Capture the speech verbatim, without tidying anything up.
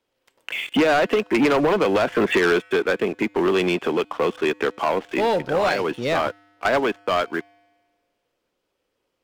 Yeah, I think that, you know, one of the lessons here is that I think people really need to look closely at their policies. Oh, you know, boy, I always yeah. thought, I always thought